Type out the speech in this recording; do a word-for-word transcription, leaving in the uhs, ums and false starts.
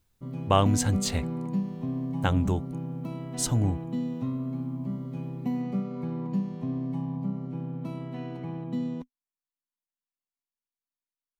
마음 산책. 낭독 성우.